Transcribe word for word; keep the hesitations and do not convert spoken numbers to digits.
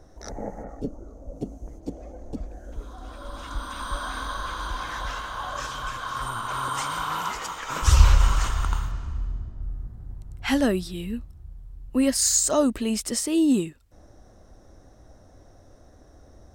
Hello, you. We are so pleased to see you.